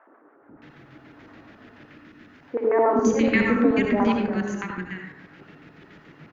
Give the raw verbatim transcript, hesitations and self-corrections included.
Сериал «Мир Дикого Запада».